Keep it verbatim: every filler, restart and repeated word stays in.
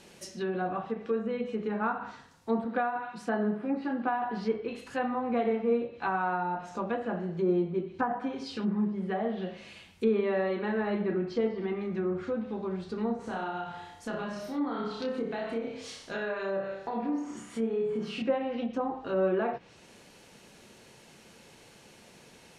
de l'avoir fait poser, et cetera. En tout cas, ça ne fonctionne pas. J'ai extrêmement galéré à... parce qu'en fait, ça faisait des, des pâtés sur mon visage. Et, euh, et même avec de l'eau tiède, j'ai même mis de l'eau chaude pour que justement ça, ça fasse fondre un petit peu ces pâtés. Euh, en plus, c'est super irritant. Euh, là,